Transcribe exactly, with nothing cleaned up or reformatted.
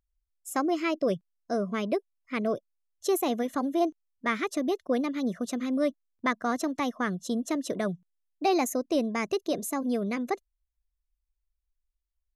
sáu mươi hai tuổi, ở Hoài Đức, Hà Nội. Chia sẻ với phóng viên, bà Hát cho biết cuối năm hai nghìn không trăm hai mươi, bà có trong tay khoảng chín trăm triệu đồng. Đây là số tiền bà tiết kiệm sau nhiều năm vất